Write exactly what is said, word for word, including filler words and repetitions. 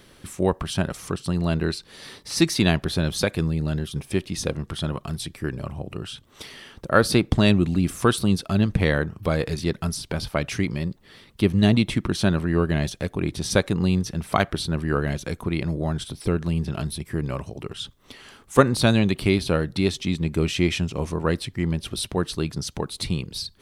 four percent of first lien lenders, sixty-nine percent of second lien lenders, and fifty-seven percent of unsecured note holders. The R S A plan would leave first liens unimpaired via as yet unspecified treatment, give ninety-two percent of reorganized equity to second liens and five percent of reorganized equity and warrants to third liens and unsecured note holders. Front and center in the case are D S G's negotiations over rights agreements with sports leagues and sports teams.